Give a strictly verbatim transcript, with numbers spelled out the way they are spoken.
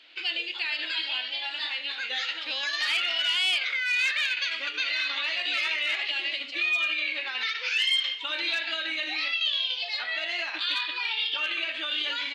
बनेंगे टाइम में बाद वाला फाइनल हो जाएगा ना। छोड़ भाई रो रहा है जब मैंने माइक दिया है जाने क्यों हो रही है ये गाली। सॉरी यार सॉरी जल्दी अब करेगा। सॉरी यार सॉरी जल्दी।